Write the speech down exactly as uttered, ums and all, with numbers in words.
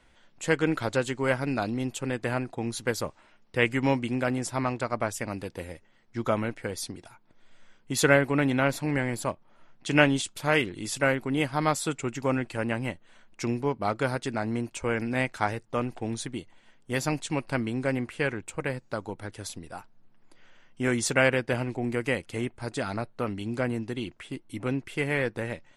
최근 가자지구의 한 난민촌에 대한 공습에서 대규모 민간인 사망자가 발생한 데 대해 유감을 표했습니다. 이스라엘군은 이날 성명에서 지난 이십사일 이스라엘군이 하마스 조직원을 겨냥해 중부 마그하지 난민촌에 가했던 공습이 예상치 못한 민간인 피해를 초래했다고 밝혔습니다. 이어 이스라엘에 대한 공격에 개입하지 않았던 민간인들이 피, 입은 피해에 대해